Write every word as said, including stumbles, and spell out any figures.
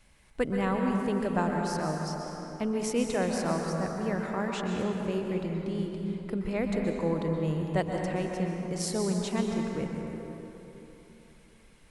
But now we think about ourselves, and we say to ourselves that we are harsh and ill-favored indeed, compared to the golden maid that the Titan is so enchanted with.